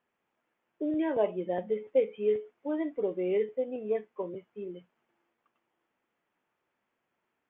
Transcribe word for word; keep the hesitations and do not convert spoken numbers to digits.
Una variedad de especies pueden proveer semillas comestibles.